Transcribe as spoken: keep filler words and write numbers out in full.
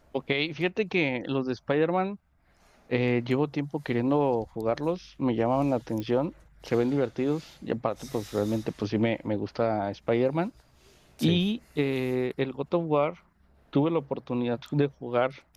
Ok, fíjate que los de Spider-Man eh, llevo tiempo queriendo jugarlos, me llaman la atención, se ven divertidos y aparte pues realmente pues sí me, me gusta Spider-Man. Sí. Y eh, el God of War tuve la oportunidad de jugar